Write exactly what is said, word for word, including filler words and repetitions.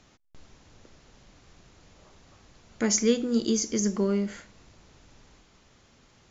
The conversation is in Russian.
последний из изгоев